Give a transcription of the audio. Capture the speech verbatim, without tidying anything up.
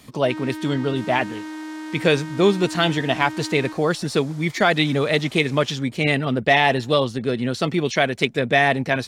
look like when it's doing really badly, because those are the times you're going to have to stay the course. And so we've tried to, you know, educate as much as we can on the bad as well as the good. You know, some people try to take the bad and kind of